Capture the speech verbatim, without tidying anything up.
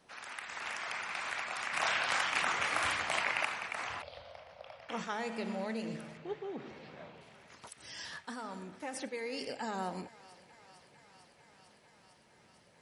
Well, hi, good morning. Um, Pastor Barry, um,